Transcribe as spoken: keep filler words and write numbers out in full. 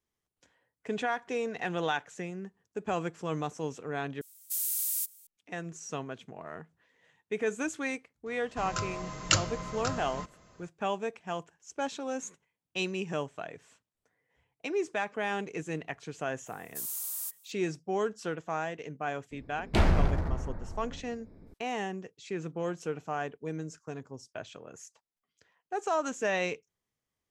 Contracting and relaxing the pelvic floor muscles around your and so much more. Because this week we are talking pelvic floor health with pelvic health specialist Amy Hill-Fife. Amy's background is in exercise science. She is board certified in biofeedback, pelvic muscle dysfunction, and she is a board certified women's clinical specialist. That's all to say,